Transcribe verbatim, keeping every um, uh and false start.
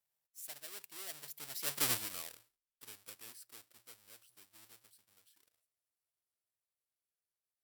Servei actiu amb destinació provisional. Tret d'aquells que ocupen llocs de lliure designació.